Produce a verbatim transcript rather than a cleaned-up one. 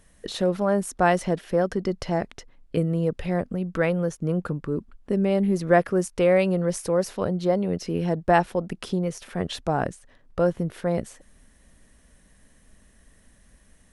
Chauvelin's spies had failed to detect, in the apparently brainless nincompoop, the man whose reckless daring and resourceful ingenuity had baffled the keenest French spies, both in France